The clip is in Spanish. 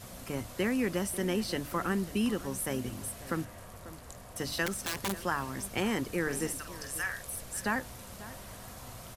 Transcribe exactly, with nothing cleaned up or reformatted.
They're your destination for unbeatable savings, from to show-stopping flowers and irresistible desserts. Start